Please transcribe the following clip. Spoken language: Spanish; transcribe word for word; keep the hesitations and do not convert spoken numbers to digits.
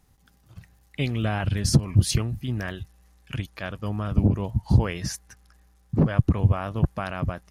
En la resolución final, Ricardo Maduro Joest fue aprobado para batir.